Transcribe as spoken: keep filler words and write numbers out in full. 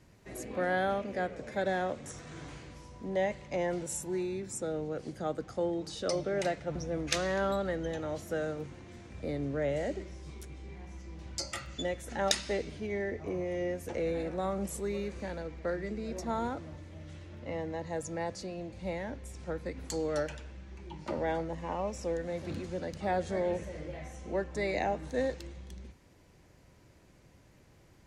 It's brown, got the cutout neck and the sleeve, so what we call the cold shoulder. That comes in brown and then also in red. Next outfit here is a long sleeve kind of burgundy top, and that has matching pants, perfect for around the house or maybe even a casual workday outfit.